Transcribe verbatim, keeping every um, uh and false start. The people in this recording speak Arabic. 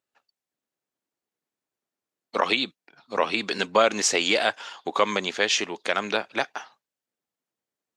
رهيب. رهيب ان بايرن سيئه وكمباني فاشل والكلام ده، لا.